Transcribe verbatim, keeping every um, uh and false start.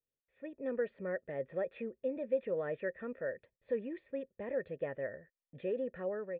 Sleep Number smart beds let you individualize your comfort, so you sleep better together. J D Power